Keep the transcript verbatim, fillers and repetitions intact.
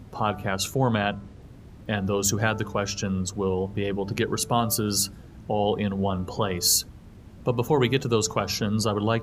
podcast format, and those who had the questions will be able to get responses all in one place. But before we get to those questions, I would like